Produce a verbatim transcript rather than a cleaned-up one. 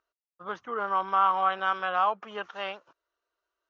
besturen normal হয় না, আমরা রাও পিয়ে ট্রেন